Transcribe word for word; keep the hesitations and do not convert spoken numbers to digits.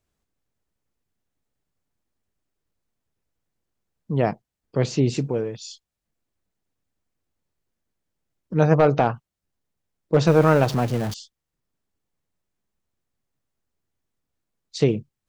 Ya, pues sí, sí puedes. No hace falta. Puedes hacerlo en las máquinas. Sí.